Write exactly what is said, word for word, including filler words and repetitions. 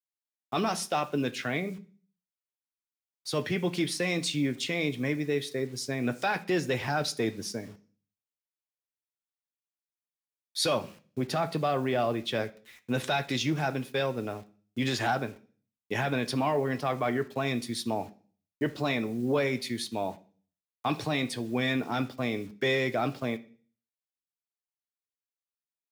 I'm not stopping the train. So people keep saying to you, you've changed. Maybe they've stayed the same. The fact is they have stayed the same. So we talked about a reality check. And the fact is you haven't failed enough. You just haven't. You haven't. And tomorrow we're going to talk about you're playing too small. You're playing way too small. I'm playing to win. I'm playing big. I'm playing